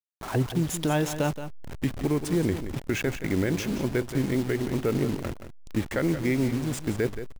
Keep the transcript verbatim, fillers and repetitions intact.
Dienstleister? Ich produziere nicht. Ich beschäftige Menschen und setze in irgendwelchen Unternehmen ein. Ich kann gegen dieses Gesetz